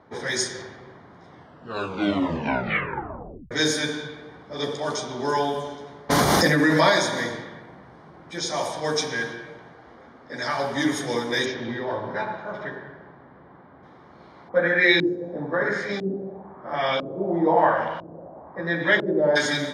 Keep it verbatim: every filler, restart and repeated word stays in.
Facebook. Visit other parts of the world, and it reminds me just how fortunate and how beautiful a nation we are. We're not perfect, but it is embracing uh, who we are and then recognizing